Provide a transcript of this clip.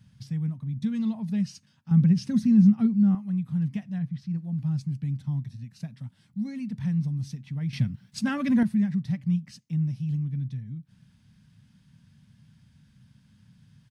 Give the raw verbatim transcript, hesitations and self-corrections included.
So we're not going to be doing a lot of this, um, but it's still seen as an opener when you kind of get there if you see that one person is being targeted, et cetera. Really depends on the situation. So now we're going to go through the actual techniques in the healing we're going to do.